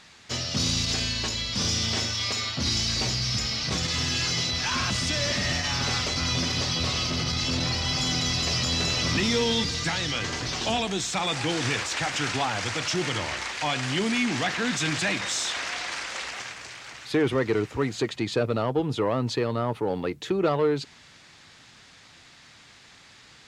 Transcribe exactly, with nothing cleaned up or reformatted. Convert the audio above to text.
Neil Diamond. All of his solid gold hits captured live at the Troubadour on Uni Records and Tapes. Sears regular three sixty-seven albums are on sale now for only two dollars.